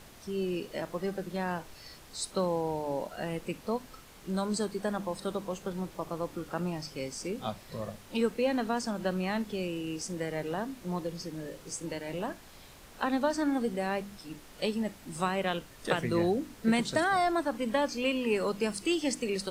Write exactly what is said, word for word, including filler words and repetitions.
εκεί από δύο παιδιά στο ε, TikTok. Νόμιζα ότι ήταν από αυτό το απόσπασμα του Παπαδόπουλου, καμία σχέση. Α, τώρα. Οι οποίοι ανεβάσαν, ο Νταμιάν και η Σιντερέλα, η μόντερη Σιντερέλα, ανεβάσαν ένα βιντεάκι, έγινε viral και παντού. Μετά έμαθα από την Dutch Lily ότι αυτή είχε στείλει στο